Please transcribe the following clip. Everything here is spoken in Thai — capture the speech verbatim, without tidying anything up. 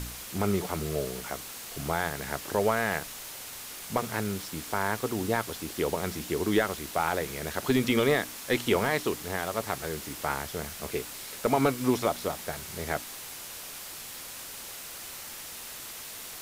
มันมีความงงครับผมว่านะครับเพราะว่าบางอันสีฟ้าก็ดูยากกว่าสีเขียวบางอันสีเขียวก็ดูยากกว่าสีฟ้าอะไรอย่างเงี้ยนะครับคือจริงๆแล้วเนี่ยไอ้เขียวง่ายสุดนะฮะแล้วก็ถัดมาเป็นสีฟ้าใช่ไหมโอเคแต่มันมันดูสลับสลับกันนะครับ